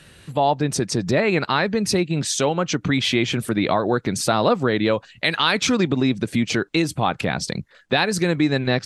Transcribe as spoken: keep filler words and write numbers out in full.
evolved into today, and I've been taking so much appreciation for the artwork and style of radio, and I truly believe the future is podcasting. That is going to be the next